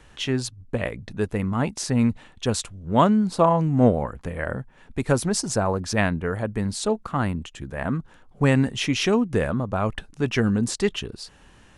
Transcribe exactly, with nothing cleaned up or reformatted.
Chiz begged that they might sing just one song more there, because Missus Alexander had been so kind to them when she showed them about the German stitches.